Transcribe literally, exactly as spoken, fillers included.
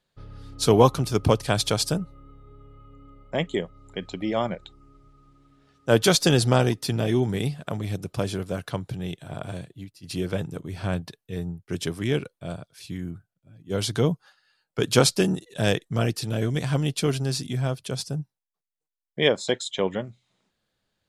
So welcome to the podcast, Justin. Thank you. Good to be on it. Now, Justin is married to Naomi, and we had the pleasure of their company at a U T G event that we had in Bridge of Weir uh, a few uh, years ago. But Justin, uh, married to Naomi, how many children is it you have, Justin? We have six children.